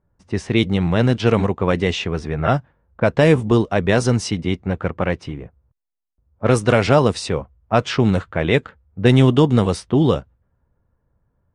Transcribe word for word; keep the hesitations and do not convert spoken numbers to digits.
средним менеджером руководящего звена, Катаев был обязан сидеть на корпоративе. Раздражало все, от шумных коллег до неудобного стула,